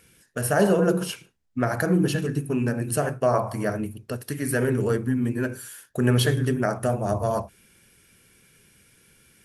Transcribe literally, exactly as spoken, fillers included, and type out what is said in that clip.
بس عايز اقول لك، مع كم المشاكل دي كنا بنساعد بعض. يعني كنت افتكر زمان القريبين مننا كنا المشاكل دي بنعدها مع بعض.